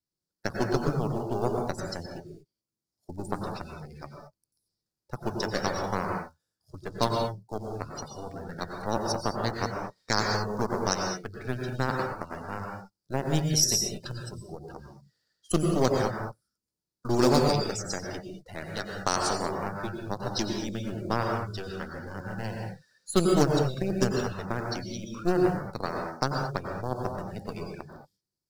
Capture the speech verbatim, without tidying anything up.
แต่คุณก็เพิ่งมารู้ตัวว่าคุณตัดสินใจผิดคุณผู้ฟังจะทำยังไงครับถ้าคุณจะไปเอาเข้ามาคุณจะต้องก้มกราบขอโทษเลยนะครับเพราะสำหรับแม่ทัพการหลุดไปเป็นเรื่องที่น่าอันตรายมากและนี่คือสิ่งที่ท่านสมควรทำส่วนควรครับรู้แล้วว่าตัวเองตัดสินใจผิดแถมยังตาสว่างมากขึ้นเพราะถ้าจิวยี่ไม่อยู่บ้านเจอหายนะแน่ๆส่วนควรจะรีบเดินทางไปบ้านจิวยี่เพื่อนำตราตั้งไปมอบตำแหน่งให้ตัวเองครับ